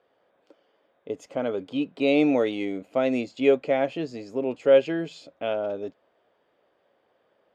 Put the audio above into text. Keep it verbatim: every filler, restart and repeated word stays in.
It's kind of a geek game where you find these geocaches, these little treasures. Uh, the